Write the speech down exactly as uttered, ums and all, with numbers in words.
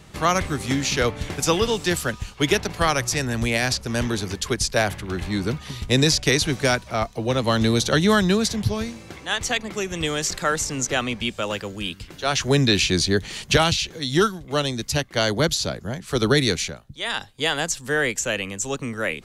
product review show. It's a little different. We get the products in, and we ask the members of the Twit staff to review them. In this case, we've got uh, one of our newest. Are you our newest employee? Not technically the newest. Karsten's got me beat by like a week. Josh Windish is here. Josh, you're running the Tech Guy website, right, for the radio show? Yeah, yeah, that's very exciting. It's looking great.